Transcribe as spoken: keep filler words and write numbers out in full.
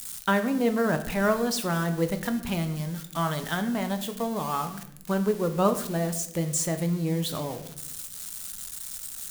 I remember a perilous ride with a companion on an unmanageable log when we were both less than seven years old.